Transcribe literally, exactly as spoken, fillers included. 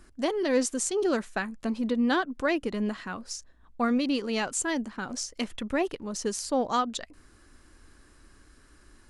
Then there is the singular fact that he did not break it in the house, or immediately outside the house, if to break it was his sole object.